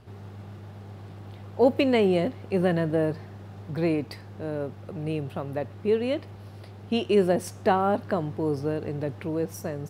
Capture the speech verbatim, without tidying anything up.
O P Nayyar is another great uh, name from that period. He is a star composer in the truest sense